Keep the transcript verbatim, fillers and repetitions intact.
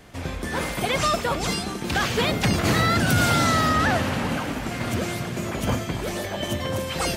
テレポートバックエン